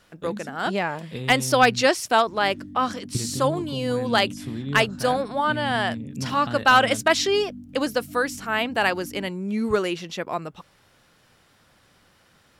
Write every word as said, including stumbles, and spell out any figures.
broken up. Yeah. And so I just felt like, oh, it's so new. Like, I don't want to talk about it. Especially, it was the first time that I was in a new relationship on the podcast.